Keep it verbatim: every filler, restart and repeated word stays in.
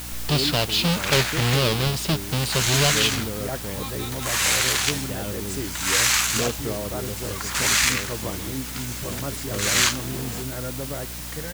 disruption of the normal sequence of reaction.